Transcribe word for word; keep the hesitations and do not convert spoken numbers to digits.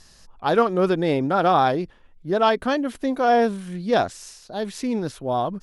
I don't know the name, not I, yet I kind of think I've, yes, I've seen the swab.